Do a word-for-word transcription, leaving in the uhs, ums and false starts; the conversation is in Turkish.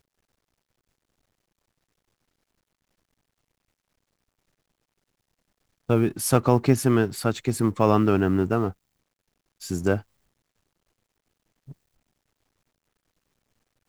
Tabii sakal kesimi, saç kesimi falan da önemli değil mi? Sizde.